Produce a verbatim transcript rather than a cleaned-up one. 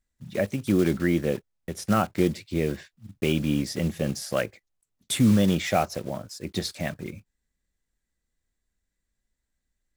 I think you would agree that it's not good to give babies, infants, like too many shots at once. It just can't be.